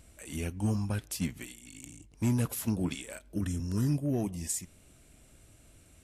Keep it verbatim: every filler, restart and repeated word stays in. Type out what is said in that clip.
ya Gomba T V ninakufungulia ulimwengu wa ujasiri.